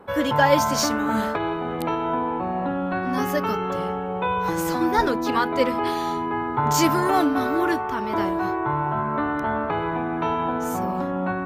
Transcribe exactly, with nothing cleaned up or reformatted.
繰り返してしまう。なぜかって、そんなの決まってる。自分を守るためだよ。